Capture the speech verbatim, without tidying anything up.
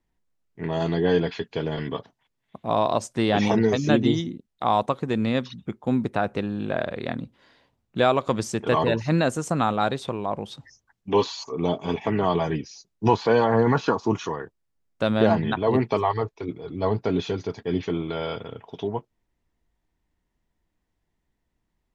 ما انا جاي لك في الكلام بقى. اه اصل يعني الحنة يا الحنة سيدي، دي اعتقد ان هي بتكون بتاعت ال يعني ليها علاقة بالستات. هي العروس. الحنة اساسا على العريس ولا العروسة؟ بص، لا، الحنة على العريس. بص، هي هي ماشية اصول شوية. تمام من يعني لو ناحية. انت اللي عملت ال- لو انت اللي شلت تكاليف ال- الخطوبة،